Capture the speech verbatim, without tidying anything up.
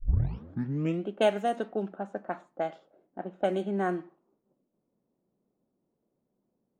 Mynd i gerdded o gwmpas y castell ar ei phen ei hunan.